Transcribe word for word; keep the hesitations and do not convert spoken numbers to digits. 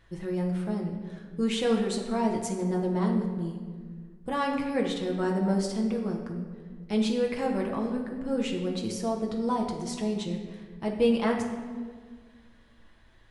with her young friend, who showed her surprise at seeing another man with me. But I encouraged her by the most tender welcome, and she recovered all her composure when she saw the delight of the stranger at being answered